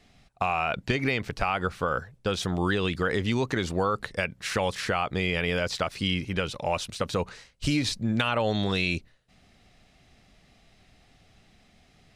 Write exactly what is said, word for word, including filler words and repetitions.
Uh, big name photographer, does some really great. If you look at his work at Schultz Shot Me, any of that stuff, he he does awesome stuff. So he's not only